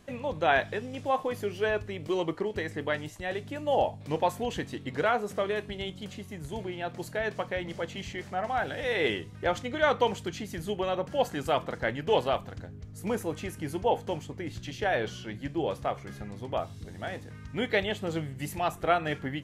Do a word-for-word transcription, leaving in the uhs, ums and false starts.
Ну да, это неплохой сюжет, и было бы круто, если бы они сняли кино. Но послушайте, игра заставляет меня идти чистить зубы и не отпускает, пока я не почищу их нормально. Эй, я уж не говорю о том, что чистить зубы надо после завтрака, а не до завтрака. Смысл чистки зубов в том, что ты счищаешь еду, оставшуюся на зубах, понимаете? Ну и, конечно же, весьма странное поведение